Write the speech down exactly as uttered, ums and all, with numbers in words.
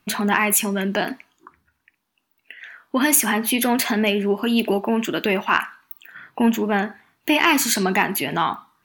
成的爱情文本。我很喜欢剧中陈美如和异国公主的对话。公主问：被爱是什么感觉呢？